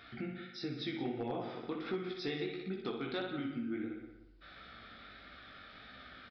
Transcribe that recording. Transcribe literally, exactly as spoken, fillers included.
Blüten sind zygomorph und fünfzählig mit doppelter Blütenhülle.